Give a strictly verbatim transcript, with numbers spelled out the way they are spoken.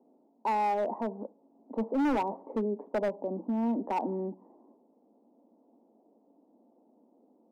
I have, just in the last two weeks that I've been here, gotten